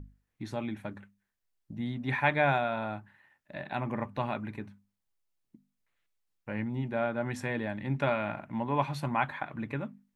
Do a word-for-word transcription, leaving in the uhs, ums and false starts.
يصلي الفجر. دي دي حاجة آه، انا جربتها قبل كده. فاهمني؟ ده ده مثال يعني. انت الموضوع ده حصل معاك حق قبل كده؟